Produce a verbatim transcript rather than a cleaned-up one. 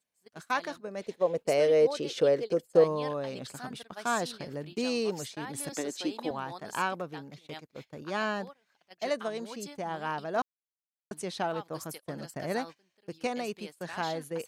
אחר כך באמת היא כבר מתארת שהיא שואלת אותו, יש לך משפחה, יש לך ילדים, או שהיא מספרת שהיא קוראת על ארבע והיא מנשקת לו את היד. אלה דברים שהיא תיארה, אבל לא חצי ישר לתוך הסצנות האלה, וכן הייתי צריכה איזה